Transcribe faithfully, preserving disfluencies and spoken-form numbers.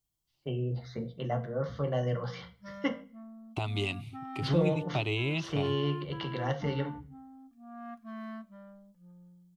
Sí, sí. Y la peor fue la de Rusia. También, que fue muy Yo, dispareja. sí, es que gracias. Yo,